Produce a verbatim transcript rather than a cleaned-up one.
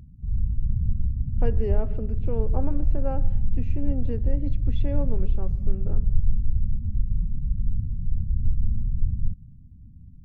Hadi ya, fındıkçı ol. Ama mesela düşününce de hiç bu şey olmamış aslında.